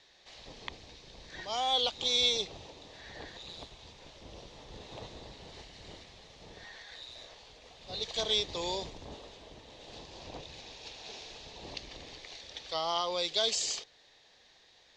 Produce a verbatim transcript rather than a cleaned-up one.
Malaki. Balik ka rito. Kaaway guys.